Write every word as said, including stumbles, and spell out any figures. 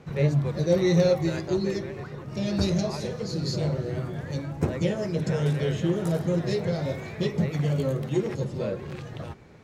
Facebook. And then we have the Ulick Family Health Services Center, and, and they're in the parade this year, and I've heard they've, had a, they put together a beautiful float.